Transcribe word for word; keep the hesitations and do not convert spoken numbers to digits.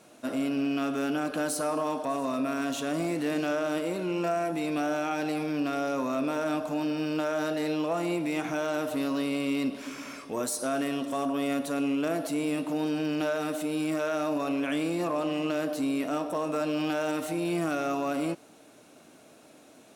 إن ابنك سرق وما شهدنا إلا بما علمنا وما كنا للغيب حافظين واسأل القرية التي كنا فيها والعير التي أقبلنا فيها وإن